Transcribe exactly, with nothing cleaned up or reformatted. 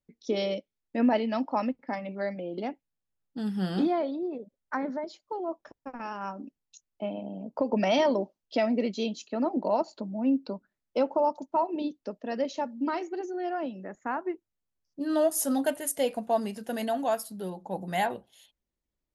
porque meu marido não come carne vermelha. Uhum. E aí, ao invés de colocar é, cogumelo, que é um ingrediente que eu não gosto muito, eu coloco palmito pra deixar mais brasileiro ainda, sabe? Nossa, nunca testei com palmito, também não gosto do cogumelo.